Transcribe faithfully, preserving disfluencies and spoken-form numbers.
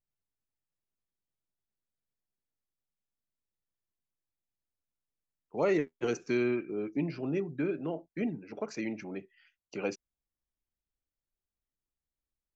Ouais, il reste euh, une journée ou deux. Non, une. Je crois que c'est une journée qui reste.